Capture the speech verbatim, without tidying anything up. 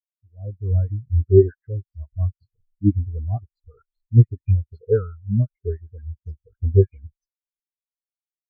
A wide variety and greater choice now possible, even to the modest birds, make the chance of error much greater than in simpler conditions.